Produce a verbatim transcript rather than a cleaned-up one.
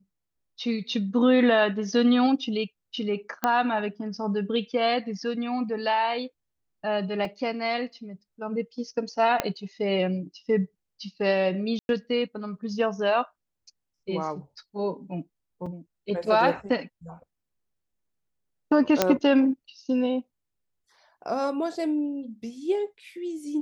Tu, tu brûles euh, des oignons, tu les, tu les crames avec une sorte de briquet, des oignons, de l'ail, euh, de la cannelle, tu mets plein d'épices comme ça et tu fais, euh, tu fais, tu fais mijoter pendant plusieurs heures et c'est Waouh. trop bon, trop bon. Et Ouais, ça doit toi, être t'as- excellent. toi, qu'est-ce que Euh, tu aimes cuisiner? euh, moi, j'aime bien cuisiner.